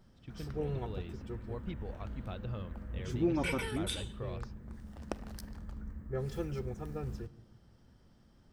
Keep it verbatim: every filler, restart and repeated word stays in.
To control the blaze, four people occupied the home. They are being assisted by Red Cross. 명천 주공 삼 단지.